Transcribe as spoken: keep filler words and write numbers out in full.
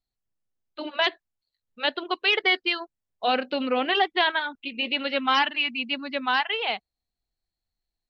तुम मैं मैं तुमको पीट देती हूँ और तुम रोने लग जाना कि दीदी मुझे मार रही है, दीदी मुझे मार रही है।